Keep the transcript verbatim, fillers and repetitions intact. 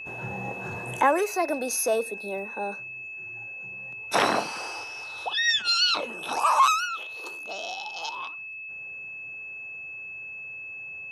At least I can be safe in here, huh?